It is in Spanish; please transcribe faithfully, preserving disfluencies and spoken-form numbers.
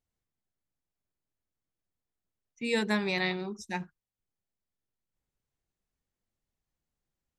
Sí, yo también, a mí me gusta.